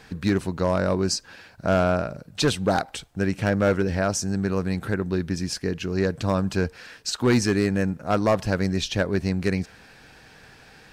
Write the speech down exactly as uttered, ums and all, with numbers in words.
Beautiful guy. I was uh, just rapt that he came over to the house in the middle of an incredibly busy schedule. He had time to squeeze it in, and I loved having this chat with him, getting